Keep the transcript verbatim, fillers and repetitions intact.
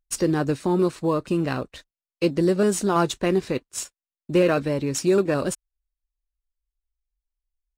just another form of working out. It delivers large benefits. There are various yoga